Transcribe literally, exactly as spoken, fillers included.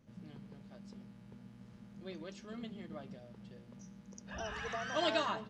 No, no cutscene. Wait, which room in here do I go to? Um, oh my god!